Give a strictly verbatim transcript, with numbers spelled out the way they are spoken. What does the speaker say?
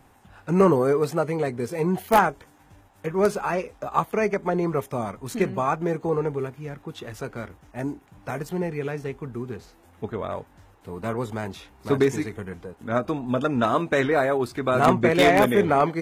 No, no, it was nothing like this. In fact, it was I after I kept my name Raftaar. उसके hmm. बाद मेरे को उन्होंने बोला कि यार कुछ ऐसा कर, and that is when I realized I could do this. Okay, wow. So that was Manch. So basically, did that. हाँ, तो मतलब नाम पहले आया, उसके बाद नाम पहले आया, फिर नाम के